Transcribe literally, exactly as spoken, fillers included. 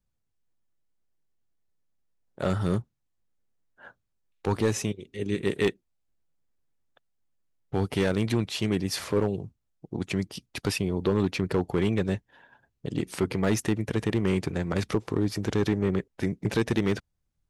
Aham. Porque assim, ele, e- e- porque além de um time, eles foram o time que, tipo assim, o dono do time que é o Coringa, né? Ele foi o que mais teve entretenimento, né? Mais propôs entretenimento, entretenimento